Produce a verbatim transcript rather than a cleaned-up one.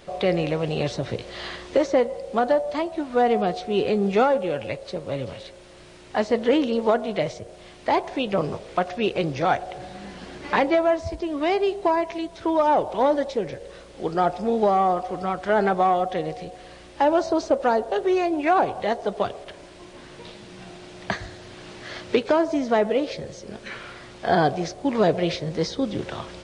ten, eleven years of age. They said, "Mother, thank you very much. We enjoyed your lecture very much." I said, "Really? What did I say?" "That we don't know, but we enjoyed." And they were sitting very quietly throughout, all the children. Would not move out, would not run about, anything. I was so surprised, but we enjoyed, that's the point. Because these vibrations, you know, uh, these cool vibrations, they soothe you down.